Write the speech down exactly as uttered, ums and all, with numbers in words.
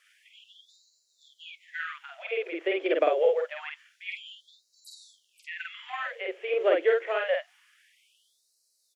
We need to be thinking about what we're doing. And the more it seems like you're trying to